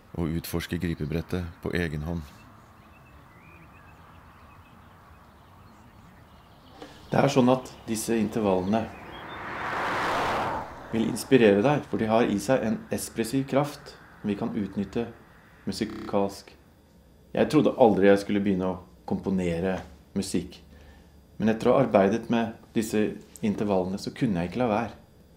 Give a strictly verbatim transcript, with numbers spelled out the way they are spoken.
og utforske gripebrettet på egen hånd. Det er sånn at disse intervallene vil inspirere deg, for de har i seg en ekspressiv kraft vi kan utnytte musikalsk. Jeg trodde aldri jeg skulle begynne å komponere musikk, men etter å ha arbeidet med disse intervallene så kunne jeg ikke la være.